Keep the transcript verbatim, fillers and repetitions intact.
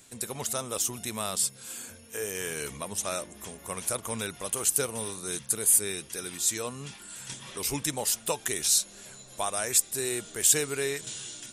¿Cómo están las últimas? Eh, vamos a conectar con el plató externo de trece Televisión. Los últimos toques para este pesebre